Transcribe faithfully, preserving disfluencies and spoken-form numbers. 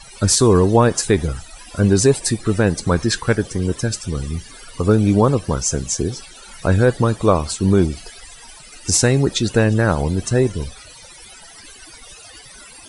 I saw a white figure, and as if to prevent my discrediting the testimony of only one of my senses, I heard my glass removed, the same which is there now on the table.